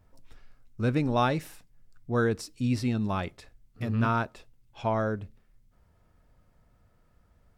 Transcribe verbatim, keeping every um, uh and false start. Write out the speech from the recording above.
Living life where it's easy and light, mm-hmm. and not hard